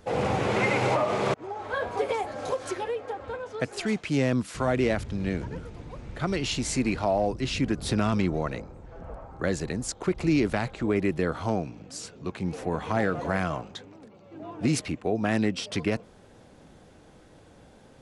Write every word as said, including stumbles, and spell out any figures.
At three p m Friday afternoon, Kamaishi City Hall issued a tsunami warning. Residents quickly evacuated their homes, looking for higher ground. These people managed to get